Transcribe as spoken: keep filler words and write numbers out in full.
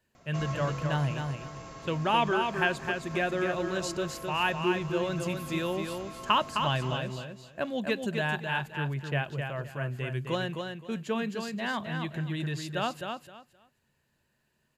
and The Dark Knight. So Robert, Robert has put has together, together a list of five movie villains he feels tops my list, list, and we'll get, and we'll to, get that to that after, after we chat with our friend David Glenn, Glenn, who joins us now, now, and you can read his stuff. stuff.